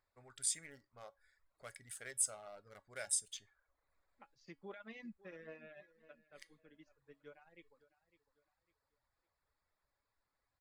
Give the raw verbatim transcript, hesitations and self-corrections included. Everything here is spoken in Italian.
sono molto simili, ma qualche differenza dovrà pure esserci. Ma sicuramente dal, dal punto di vista degli orari,